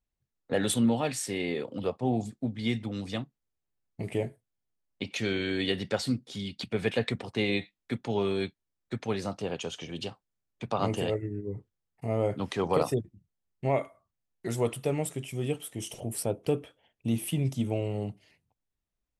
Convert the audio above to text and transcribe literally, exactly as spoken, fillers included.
La leçon de morale, c'est on ne doit pas ou- oublier d'où on vient Ok. et qu'il y a des personnes qui, qui peuvent être là que pour tes, que pour, euh, que pour les intérêts, tu vois ce que je veux dire? Que par Ok, intérêt. ouais, je vois. Ouais, ouais. Donc euh, Après, voilà. c'est, moi, je vois totalement ce que tu veux dire parce que je trouve ça top, les films qui vont